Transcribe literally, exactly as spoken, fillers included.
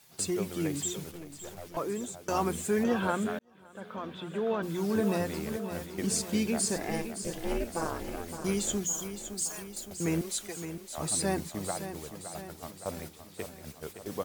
tilgivelse og ønskede om at følge ham, der kom til jorden julenat i skikkelse af et barn, Jesus, menneske og sand.